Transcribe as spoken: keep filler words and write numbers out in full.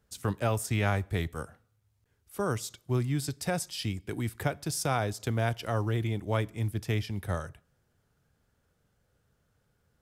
from L C I paper. First, we'll use a test sheet that we've cut to size to match our Radiant White invitation card.